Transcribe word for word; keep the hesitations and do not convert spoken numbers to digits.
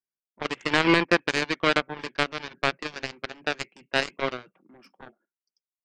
Originalmente el periódico era publicado en el patio de la imprenta de Kitai-Gorod, Moscú.